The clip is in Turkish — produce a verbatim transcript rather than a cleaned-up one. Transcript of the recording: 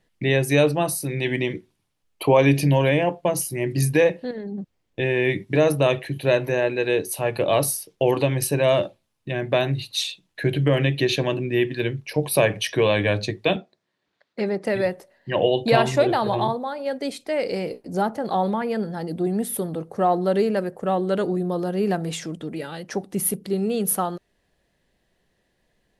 Ne yazı yazmazsın, ne bileyim, tuvaletin oraya yapmazsın. Yani bizde Hmm. e, biraz daha kültürel değerlere saygı az. Orada mesela yani ben hiç kötü bir örnek yaşamadım diyebilirim. Çok sahip çıkıyorlar gerçekten. Evet, evet. Ya Old Ya Town'ları şöyle, ama falan. Almanya'da işte e, zaten Almanya'nın, hani duymuşsundur, kurallarıyla ve kurallara uymalarıyla meşhurdur yani. Çok disiplinli insanlar.